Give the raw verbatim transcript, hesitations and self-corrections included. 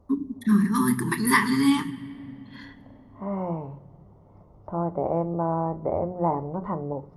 Trời ơi, cứ mạnh dạn lên em. Ai, thôi để em, ơ, để em làm nó thành một